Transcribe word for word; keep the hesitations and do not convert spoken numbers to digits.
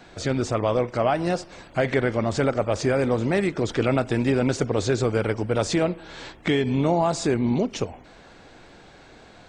de Salvador Cabañas, hay que reconocer la capacidad de los médicos que lo han atendido en este proceso de recuperación, que no hace mucho